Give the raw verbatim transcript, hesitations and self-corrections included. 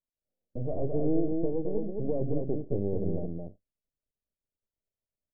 Mesela acılıyı sevebilirim, bu acıyı çok seviyorum ben.